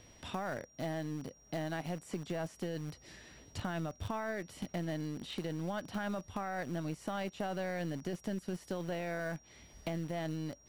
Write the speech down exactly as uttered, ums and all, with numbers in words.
part, and and I had suggested time apart, and then she didn't want time apart, and then we saw each other and the distance was still there, and then